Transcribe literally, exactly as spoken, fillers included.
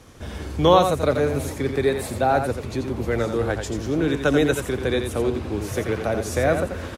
Nós, através da Secretaria de Cidades, a pedido do governador Ratinho Júnior e também da Secretaria de Saúde com o secretário César,